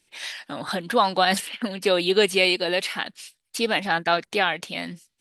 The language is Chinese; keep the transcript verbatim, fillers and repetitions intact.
嗯，很壮观，就一个接一个的产，基本上到第二天